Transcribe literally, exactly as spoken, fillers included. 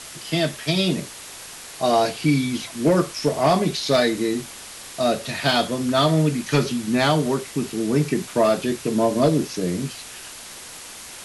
campaigning. Uh, he's worked for, I'm excited uh, to have him, not only because he now works with the Lincoln Project, among other things,